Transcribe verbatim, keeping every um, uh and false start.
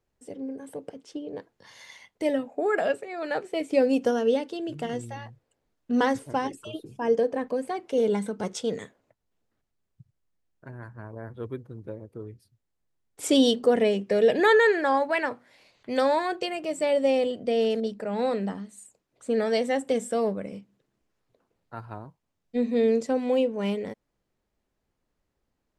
hacerme una sopa china. Te lo juro, o sea, una obsesión. Y todavía aquí en mi casa, Mm, más qué rico, fácil, sí. falta otra cosa que la sopa china. Ajá, la ropa intentada, tú dices. Sí, correcto. Lo- No, no, no, bueno, no tiene que ser de, de microondas, sino de esas de sobre. Ajá. Ujú, son muy buenas.